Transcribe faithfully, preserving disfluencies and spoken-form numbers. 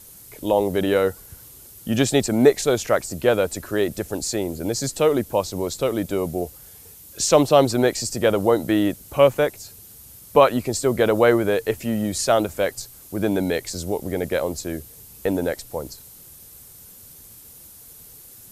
long video. You just need to mix those tracks together to create different scenes. And this is totally possible, it's totally doable. Sometimes the mixes together won't be perfect, but you can still get away with it if you use sound effects within the mix, is what we're going to get onto in the next point.